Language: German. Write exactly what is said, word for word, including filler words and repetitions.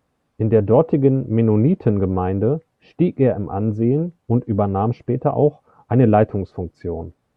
In der dortigen Mennonitengemeinde stieg er im Ansehen und übernahm später auch eine Leitungsfunktion.